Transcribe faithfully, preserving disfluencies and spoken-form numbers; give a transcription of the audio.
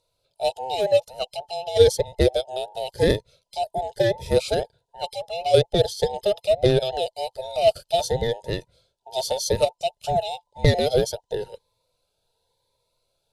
एक नियमित विकिपीडिया संपादक ने देखा कि उनका भाषण विकिपीडिया पर संकट की बेड़ी में एक लाख के समान थे, जिसे साहित्यिक चोरी माना जा सकता है।